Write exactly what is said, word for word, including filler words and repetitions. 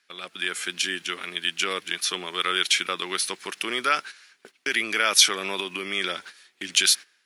all'A P D F G Giovanni Di Giorgi, insomma, per averci dato questa opportunità. Ringrazio la Nuoto duemila, il gestore